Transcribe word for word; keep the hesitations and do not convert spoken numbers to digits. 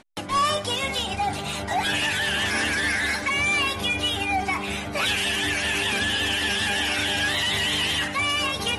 Thank you, Jesus. Thank you, Jesus.